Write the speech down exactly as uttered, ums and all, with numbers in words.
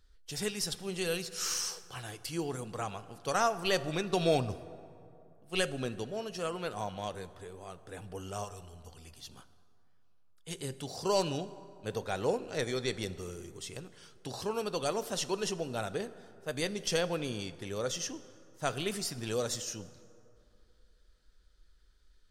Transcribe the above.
Και θέλεις, ας πούμε, και λες, Παναγί, τι ωραίο πράγμα. Τώρα βλέπουμε το μόνο. Βλέπουμε το μόνο και λέμε, α, μα ρε, πρέπει να πολλά ωραίο το γλυκίσμα. Ε, ε, του χρόνου, με το καλό, ε, διότι έπιεν το είκοσι ένα, του χρόνου με το καλό θα σηκώνεσαι από τον καναπέ, θα πιένει τσέπον η τηλεόραση σου, θα γλύφεις την τηλεόραση σου